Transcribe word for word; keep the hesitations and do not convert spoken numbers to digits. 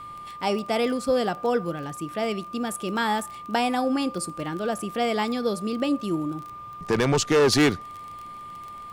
A evitar el uso de la pólvora, la cifra de víctimas quemadas va en aumento, superando la cifra del año dos mil veintiuno. Tenemos que decir